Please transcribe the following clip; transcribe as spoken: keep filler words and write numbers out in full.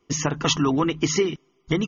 circus लोगों ने इसे यानी